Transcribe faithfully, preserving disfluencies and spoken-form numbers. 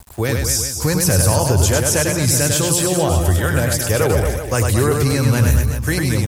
Quince. Quince has all the jet-setting essentials you'll want for your next getaway, like European linen, premium